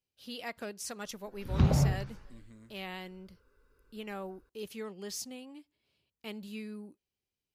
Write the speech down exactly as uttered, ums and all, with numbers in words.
he echoed so much of what we've already said. Mm-hmm. And, you know, if you're listening and you